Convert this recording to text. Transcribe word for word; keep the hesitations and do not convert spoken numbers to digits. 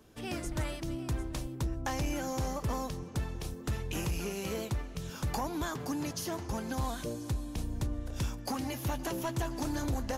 Kiss baby. Ayo oh. Eh. Koma kunichokonoa, kunifata fata kuna muda